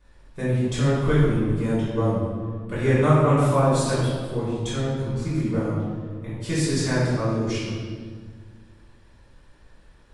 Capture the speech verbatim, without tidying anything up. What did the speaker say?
Then he turned quickly and began to run, but he had not run five steps before he turned completely round and kissed his hand to Alyosha.